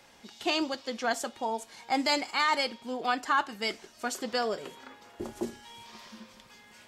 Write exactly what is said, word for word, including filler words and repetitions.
came with the dresser pulls, and then added glue on top of it for stability.